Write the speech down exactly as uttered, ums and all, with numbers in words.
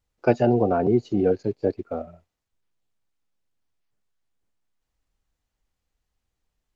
까지 하는 건 아니지, 열 살짜리가.